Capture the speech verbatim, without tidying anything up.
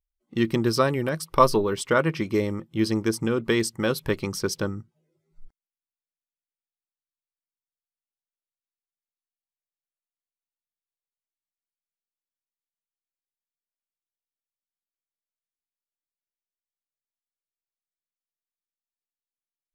You can design your next puzzle or strategy game using this node-based mouse-picking system.